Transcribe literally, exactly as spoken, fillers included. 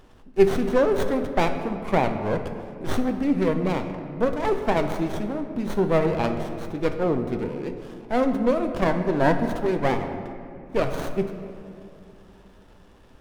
If she goes straight back from Cranbrook, she would be here now, but I fancy she won't be so very anxious to get home today, and may come the longest way round. Yes, it...